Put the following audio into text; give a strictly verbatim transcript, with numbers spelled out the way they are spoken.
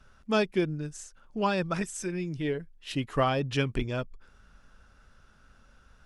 My goodness, why am I sitting here?" she cried, jumping up.